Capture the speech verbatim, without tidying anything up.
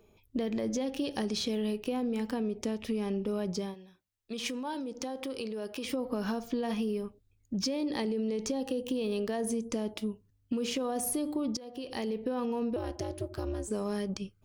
Dada Jackie alisherehekea miaka mitatu ya ndoa jana. Mishumaa mitatu iliwakishwa kwa hafla hiyo. Jane alimletea keki yenye ngazi tatu. Mwisho wa siku Jackie alipewa ng'ombe watatu kama zawadi.